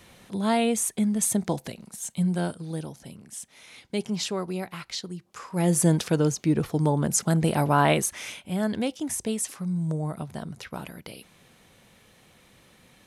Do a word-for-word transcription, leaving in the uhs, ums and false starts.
lies in the simple things, in the little things, making sure we are actually present for those beautiful moments when they arise and making space for more of them throughout our day.